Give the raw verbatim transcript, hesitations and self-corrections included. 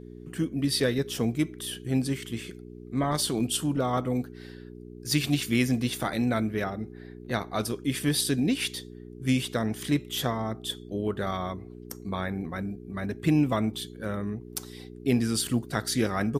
Typen, die es ja jetzt schon gibt, hinsichtlich Maße und Zuladung, sich nicht wesentlich verändern werden. Ja, also ich wüsste nicht, wie ich dann Flipchart oder mein, mein, meine Pinnwand ähm, in dieses Flugtaxi reinbekomme.